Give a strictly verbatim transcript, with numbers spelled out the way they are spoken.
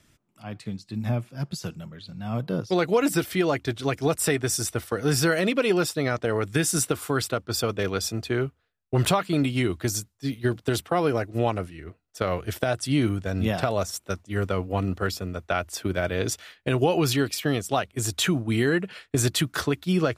iTunes didn't have episode numbers, and now it does. Well, like, what does it feel like to, like, let's say this is the first, is there anybody listening out there where this is the first episode they listen to? Well, I'm talking to you, because you're, there's probably like one of you. So if that's you, then yeah. tell us that you're the one person that that's who that is. And what was your experience like? Is it too weird? Is it too clicky? Like,